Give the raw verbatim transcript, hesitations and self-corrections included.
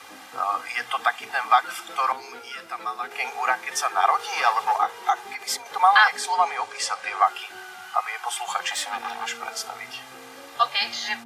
Je to taký ten vak, v ktorom je tá malá kengúra, keď sa narodí, alebo ak, ak keby si mi to mala nejak slovami opísať tie vaky, aby je posluchači si vedeli už predstaviť. OK, čiže